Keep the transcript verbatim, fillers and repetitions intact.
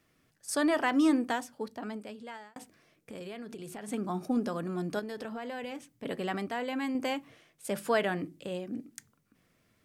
Son herramientas justamente aisladas que deberían utilizarse en conjunto con un montón de otros valores, pero que lamentablemente se fueron eh,